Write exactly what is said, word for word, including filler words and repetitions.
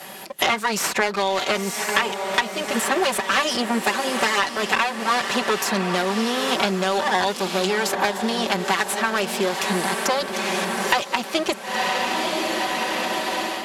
every struggle, and I, I think in some ways I even value that. Like, I want people to know me and know all the layers of me, and that's how I feel connected. I, I think it